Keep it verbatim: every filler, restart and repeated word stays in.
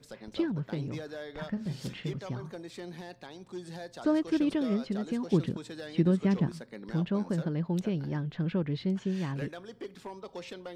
这样的费用，他根本就吃不消。作为自闭症人群的监护者，许多家长同周慧和雷洪建一样，承受着身心压力。